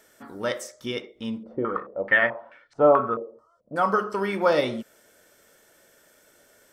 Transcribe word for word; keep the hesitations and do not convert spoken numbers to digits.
Let's get into it, okay? So the number three way